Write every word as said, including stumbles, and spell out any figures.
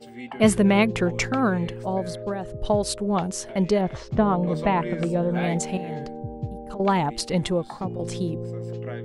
As the magter turned, Ulf's breath pulsed once, and death stung the back of the other man's hand. He collapsed into a crumpled heap.